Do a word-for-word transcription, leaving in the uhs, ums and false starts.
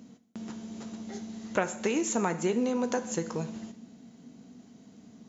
простые самодельные мотоциклы